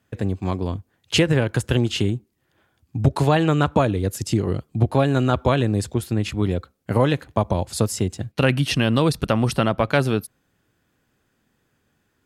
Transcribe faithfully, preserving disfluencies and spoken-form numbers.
Это не помогло. Четверо костромичей буквально напали, я цитирую, буквально напали на искусственный чебурек. Ролик попал в соцсети. Трагичная новость, потому что она показывает...